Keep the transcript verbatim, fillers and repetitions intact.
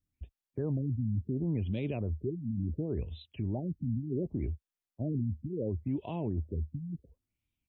Their amazing seating is made out of good materials to last and be with you. And with Zero, you always get